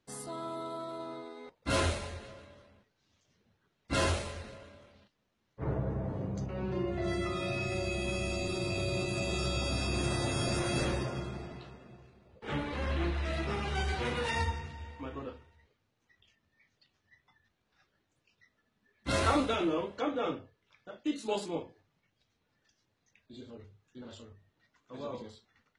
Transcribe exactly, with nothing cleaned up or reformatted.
Calm down now, calm down. Eat small, small. Is it sorry? You never sorry. Wow.